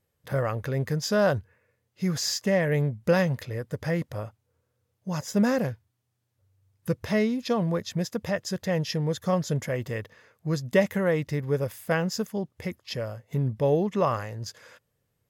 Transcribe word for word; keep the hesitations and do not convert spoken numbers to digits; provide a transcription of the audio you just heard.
her uncle in concern. He was staring blankly at the paper. "What's the matter?" The page on which Mister Pett's attention was concentrated was decorated with a fanciful picture in bold lines